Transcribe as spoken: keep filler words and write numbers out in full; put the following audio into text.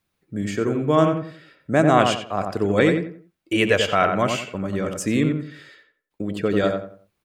műsorunkban. Ménage à Trois, Édes hármas a magyar cím, úgyhogy a